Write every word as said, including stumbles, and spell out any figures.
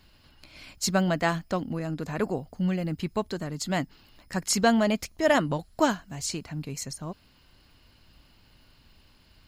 지방마다 떡 모양도 다르고 국물 내는 비법도 다르지만 각 지방만의 특별한 먹과 맛이 담겨 있어서